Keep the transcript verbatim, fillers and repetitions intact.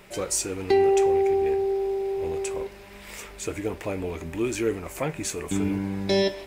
flat seven and the tonic again on the top. So if you're going to play more like a bluesy or even a funky sort of feel,